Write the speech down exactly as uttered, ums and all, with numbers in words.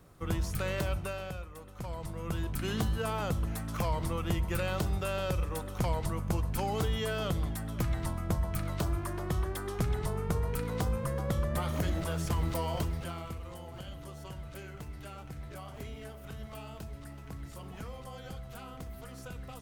I städer och kameror i byar, kameror i gränder och kameror på torgen. Maskiner som bakar och människor som hukar. Jag är en fri man som gör vad jag kan för att sätta